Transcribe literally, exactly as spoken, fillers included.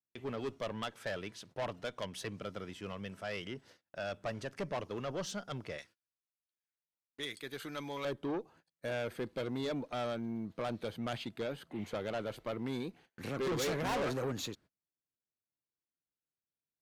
conegut per Mag Fèlix, porta, com sempre tradicionalment fa ell, eh, penjat, què porta? Una bossa amb què? Bé, aquest és un amuleto eh, fet per mi en, en plantes màgiques consagrades per mi. Consagrades deuen ser.